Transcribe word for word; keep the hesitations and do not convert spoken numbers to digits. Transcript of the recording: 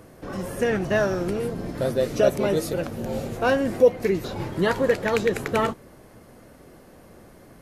седем девет час май спре. Айде под тридесет. Някой да каже старт.